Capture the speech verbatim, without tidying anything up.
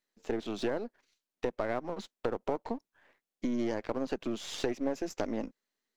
servicio social, te pagamos, pero poco, y acabándose tus seis meses también